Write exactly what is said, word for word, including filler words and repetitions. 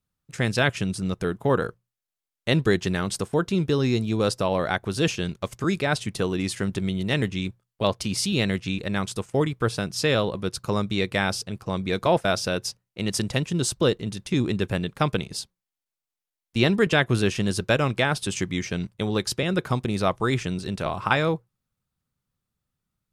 transactions in the third quarter. Enbridge announced the fourteen billion U S dollar acquisition of three gas utilities from Dominion Energy, while T C Energy announced a forty percent sale of its Columbia Gas and Columbia Gulf assets in its intention to split into two independent companies. The Enbridge acquisition is a bet on gas distribution and will expand the company's operations into Ohio,